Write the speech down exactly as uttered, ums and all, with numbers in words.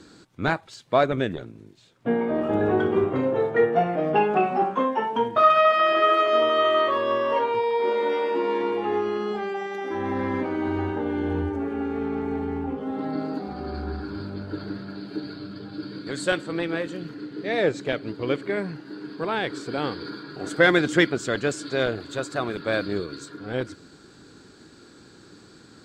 Maps by the Minions. You sent for me, Major? Yes, Captain Polifka. Relax, sit down. Well, spare me the treatment, sir. Just, uh, just tell me the bad news. It's